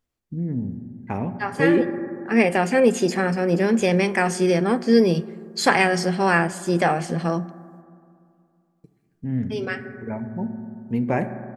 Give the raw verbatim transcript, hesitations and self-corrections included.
嗯，好，早上可以。，OK，早上你起床的时候，你就用洁面膏洗脸哦，就是你刷牙的时候啊，洗澡的时候，可以吗？嗯，然后明白。